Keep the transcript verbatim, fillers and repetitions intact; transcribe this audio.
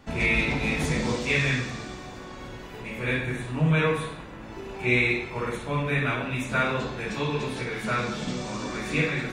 que eh, se contienen diferentes números que corresponden a un listado de todos los egresados, con los recién egresados.